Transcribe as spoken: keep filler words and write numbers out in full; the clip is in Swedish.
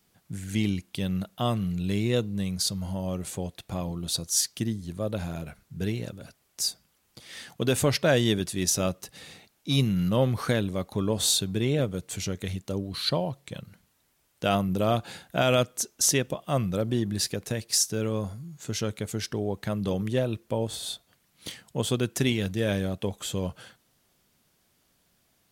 vilken anledning som har fått Paulus att skriva det här brevet. Och det första är givetvis att inom själva Kolosserbrevet försöka hitta orsaken. Det andra är att se på andra bibliska texter och försöka förstå, kan de hjälpa oss? Och så det tredje är ju att också